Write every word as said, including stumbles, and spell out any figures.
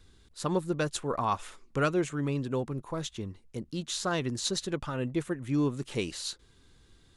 Some of the bets were off, but others remained an open question, and each side insisted upon a different view of the case.